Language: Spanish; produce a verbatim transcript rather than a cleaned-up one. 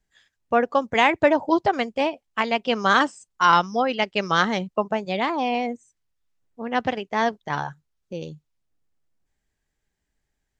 por comprar, pero justamente a la que más amo y la que más es compañera es una perrita adoptada. Sí.